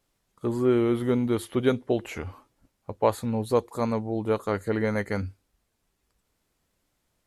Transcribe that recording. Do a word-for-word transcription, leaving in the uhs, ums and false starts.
Кызы өзгөндө студент болчу, апасын узатканы бул жака келген экен.